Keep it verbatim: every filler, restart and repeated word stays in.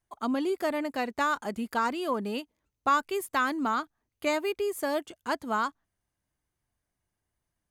અમલીકરણ કરતા અધિકારીઓને પાકિસ્તાનમાં કેવિટી સર્ચ અથવા